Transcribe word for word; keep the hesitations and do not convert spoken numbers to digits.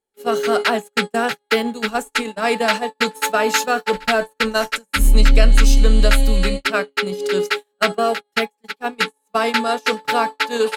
Facher als gedacht, denn du hast hier leider halt nur zwei schwache Parts gemacht. Es ist nicht ganz so schlimm, dass du den Takt nicht triffst, aber auch textlich kam jetzt zweimal schon praktisch